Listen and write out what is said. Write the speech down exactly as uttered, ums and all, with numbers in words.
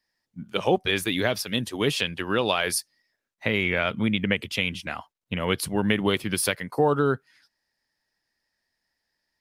the hope is that you have some intuition to realize, hey, uh, we need to make a change now. You know, it's we're midway through the second quarter.